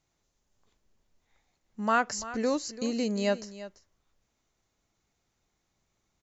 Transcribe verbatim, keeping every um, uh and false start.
макс плюс или нет